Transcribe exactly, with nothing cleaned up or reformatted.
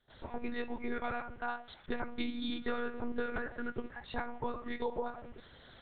성인의 보기를 바란다. 십 편 이 절 삼 절 말씀을 좀 다시 한번 읽어보았습니다.